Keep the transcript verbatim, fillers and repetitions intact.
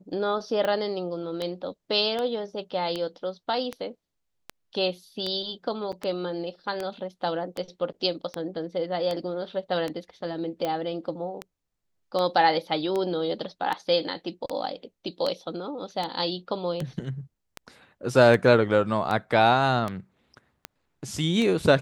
no cierran en ningún momento, pero yo sé que hay otros países que sí como que manejan los restaurantes por tiempos, entonces hay algunos restaurantes que solamente abren como como para desayuno y otros para cena, tipo ay- tipo eso, ¿no? O sea, ahí como es. O sea, claro, claro, no. Acá. Sí, o sea,